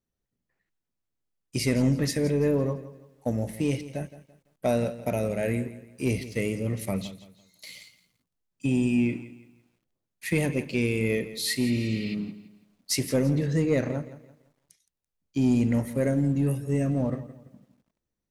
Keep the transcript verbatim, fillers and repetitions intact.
Hicieron un pesebre de oro como fiesta para, para adorar í- este ídolo falso. Y fíjate que si, si fuera un dios de guerra y no fuera un dios de amor,